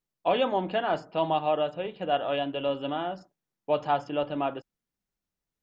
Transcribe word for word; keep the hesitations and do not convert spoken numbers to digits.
آیا ممکن است تا مهارت‌هایی که در آینده لازم است با تحصیلات مدرسه